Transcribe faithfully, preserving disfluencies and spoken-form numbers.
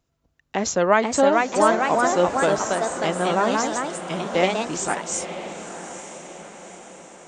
As a writer, As a writer one observes first, analyzes, and then decides.